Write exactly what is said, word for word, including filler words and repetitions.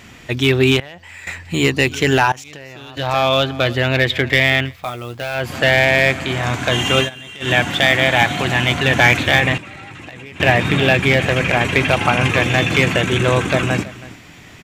लगी हुई है। ये देखिए last house Bajrang restaurant falooda sac. यहाँ कजरो जाने के लिए लेफ्ट साइड है, रायपुर जाने के लिए राइट साइड है। अभी ट्रैफिक लगी है, सभी ट्रैफिक का पालन करना चाहिए, सभी लोग करना चाहिए।